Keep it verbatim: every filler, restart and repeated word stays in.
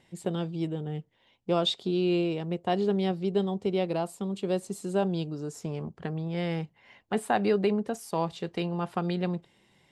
na vida, né? Eu acho que a metade da minha vida não teria graça se eu não tivesse esses amigos, assim, para mim é. Mas sabe, eu dei muita sorte, eu tenho uma família muito